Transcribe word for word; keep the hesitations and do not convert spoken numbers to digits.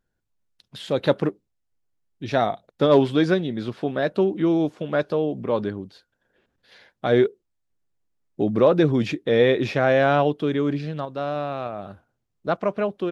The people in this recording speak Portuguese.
Só que a pro- já, então, os dois animes, o Fullmetal e o Fullmetal Brotherhood. Aí o Brotherhood é, já é a autoria original da, da própria autora.